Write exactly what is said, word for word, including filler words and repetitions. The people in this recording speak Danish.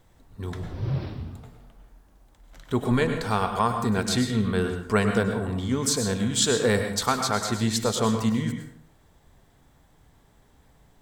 nu. Dokument har bragt en artikel med Brendan O'Neills analyse af transaktivister som de nye